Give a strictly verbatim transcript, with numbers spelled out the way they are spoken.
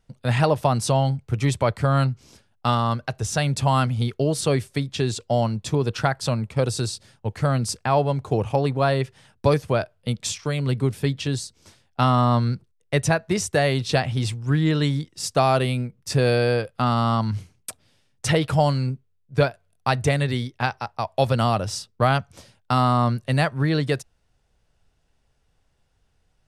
A hella fun song produced by Curran. Um, at the same time, he also features on two of the tracks on Curtis's or Curran's album called Holy Wave. Both were extremely good features. Um, it's at this stage that he's really starting to um, take on the identity of an artist, right? Um, and that really gets